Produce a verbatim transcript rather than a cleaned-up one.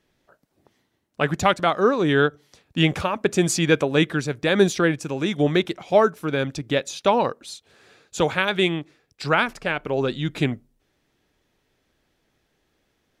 Like we talked about earlier, the incompetency that the Lakers have demonstrated to the league will make it hard for them to get stars. So having draft capital that you can